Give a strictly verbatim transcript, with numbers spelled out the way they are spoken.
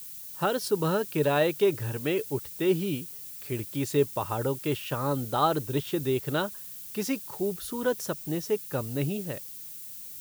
हर सुबह किराए के घर में उठते ही खिड़की से पहाड़ों के शानदार दृश्य देखना किसी खूबसूरत सपने से कम नहीं है।